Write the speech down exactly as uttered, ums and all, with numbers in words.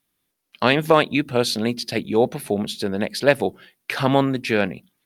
I invite you personally to take your performance to the next level. Come on the journey.